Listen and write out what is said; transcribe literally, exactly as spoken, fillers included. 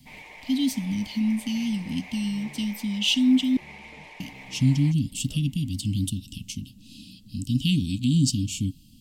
他就想到他们家有一道叫做生蒸生蒸肉，是他的爸爸经常做给他吃的。嗯，但他有一个印象是